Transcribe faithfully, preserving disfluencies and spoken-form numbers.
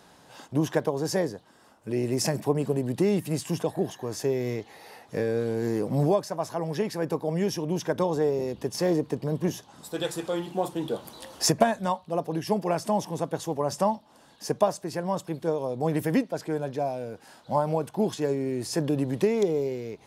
douze, quatorze et seize. Les, les cinq premiers qui ont débuté, ils finissent tous leur course, quoi. C'est, euh, on voit que ça va se rallonger, que ça va être encore mieux sur douze, quatorze et peut-être seize et peut-être même plus. C'est-à-dire que c'est pas uniquement un sprinter? C'est pas, non, dans la production, pour l'instant, ce qu'on s'aperçoit pour l'instant, c'est pas spécialement un sprinter. Bon, il est fait vite parce qu'on a déjà, en un mois de course, il y a eu sept de débutés et